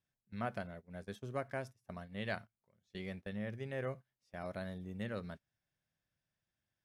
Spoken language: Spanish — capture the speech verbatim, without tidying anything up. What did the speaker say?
matan algunas de sus vacas, de esta manera consiguen tener dinero, se ahorran el dinero.